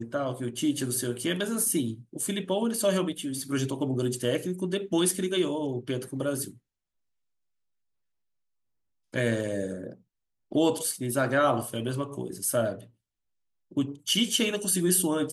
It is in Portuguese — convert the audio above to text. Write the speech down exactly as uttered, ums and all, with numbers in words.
e tal, que o Tite, não sei o quê, mas assim, o Filipão ele só realmente se projetou como um grande técnico depois que ele ganhou o Penta com o Brasil. É, outros, que nem Zagallo, foi a mesma coisa, sabe? O Tite ainda conseguiu isso antes.